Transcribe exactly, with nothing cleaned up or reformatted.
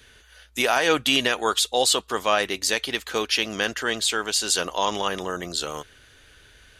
The I O D networks also provide executive coaching, mentoring services, and online learning zones.